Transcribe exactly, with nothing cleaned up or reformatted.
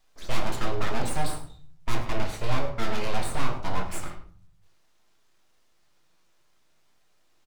Los albaneses pertenecían a la Iglesia ortodoxa.